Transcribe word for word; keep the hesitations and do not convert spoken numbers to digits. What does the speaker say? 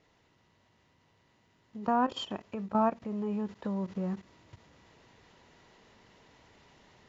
даша и барби на ютубе